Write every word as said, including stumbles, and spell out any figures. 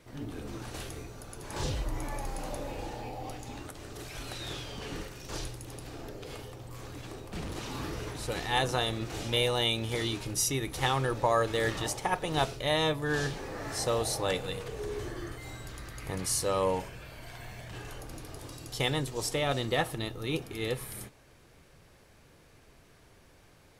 So as I'm meleeing here, you can see the counter bar there just tapping up ever so slightly. And so cannons will stay out indefinitely if